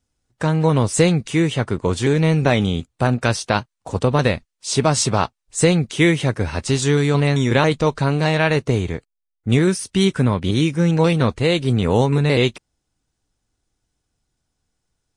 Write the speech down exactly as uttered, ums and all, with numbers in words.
刊後のせんきゅうひゃくごじゅうねんだいに一般化した言葉で、しばしば、せんきゅうひゃくはちじゅうよねん由来と考えられている。ニュースピークの ビー 群語彙の定義におおむね影響。